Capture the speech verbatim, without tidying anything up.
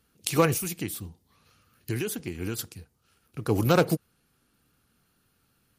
기관이 수십 개 있어. 열여섯 개, 열여섯 개. 그러니까 우리나라 국,